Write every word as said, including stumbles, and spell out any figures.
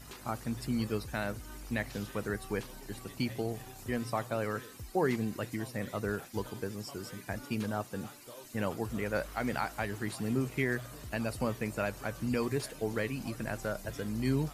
uh, continue those kind of connections, whether it's with just the people here in the Sauk Valley or or even, like you were saying, other local businesses and kind of teaming up and, you know, working together. I mean, I, I just recently moved here, and that's one of the things that I've, I've noticed already, even as a as a new